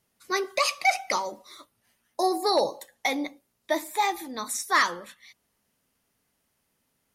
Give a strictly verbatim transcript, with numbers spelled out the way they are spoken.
Mae'n debygol o fod yn bythefnos fawr.